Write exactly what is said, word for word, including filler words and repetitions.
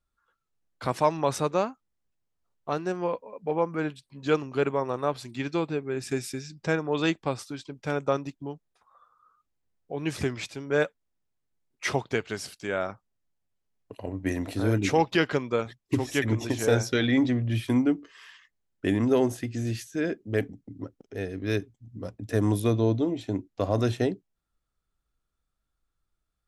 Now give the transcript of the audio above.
Kafam masada. Annem ve babam böyle canım garibanlar ne yapsın? Girdi odaya böyle sessiz sessiz. Bir tane mozaik pasta üstüne bir tane dandik mum. Onu üflemiştim ve çok depresifti ya. Abi benimki de Yani öyle. çok yakındı. Çok yakındı Seninki sen şeye. söyleyince bir düşündüm. Benim de on sekiz işte. Ben, e, bir de ben Temmuz'da doğduğum için daha da şey